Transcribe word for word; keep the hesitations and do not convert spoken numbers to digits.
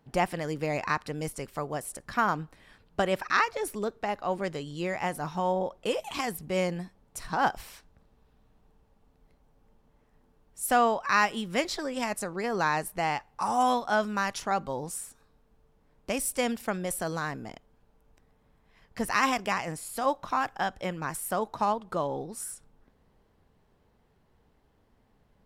definitely very optimistic for what's to come. But if I just look back over the year as a whole, it has been tough. So I eventually had to realize that all of my troubles, they stemmed from misalignment. Because I had gotten so caught up in my so-called goals